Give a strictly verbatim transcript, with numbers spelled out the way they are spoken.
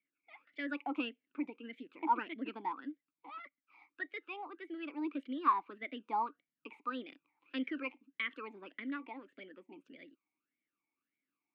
So I was like, okay, predicting the future. All right, we'll give them that one. But the thing with this movie that really pissed me off was that they don't explain it. And Kubrick afterwards was like, I'm not going to explain what this means to me. Like,